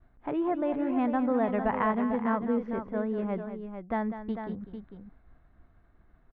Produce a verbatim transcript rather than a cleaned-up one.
Hetty had laid her hand on the letter, but Adam did not loose it till he had done speaking.